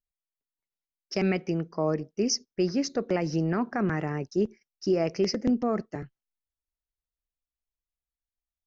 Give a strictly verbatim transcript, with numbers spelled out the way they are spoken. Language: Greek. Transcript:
και με την κόρη της πήγε στο πλαγινό καμαράκι κι έκλεισε την πόρτα.